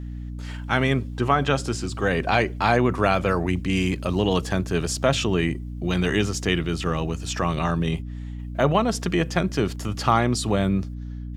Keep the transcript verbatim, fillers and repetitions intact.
I mean, divine justice is great. I, I would rather we be a little attentive, especially when there is a state of Israel with a strong army. I want us to be attentive to the times when